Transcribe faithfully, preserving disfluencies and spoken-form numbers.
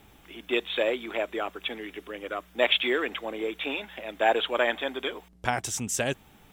he did say you have the opportunity to bring it up next year in twenty eighteen, and that is what I intend to do. Paterson said